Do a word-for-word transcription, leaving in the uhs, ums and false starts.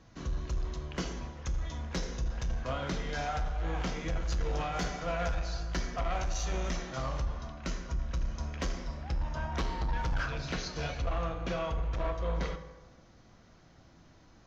By the apple, the empty wine glass, I should know. As you step on, don't walk over.